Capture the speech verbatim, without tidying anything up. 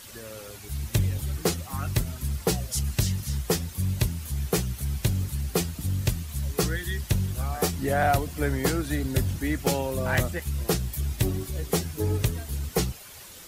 de, de donner plus on. Are you ready? Uh, yeah, we play music, meet people. Uh, I think.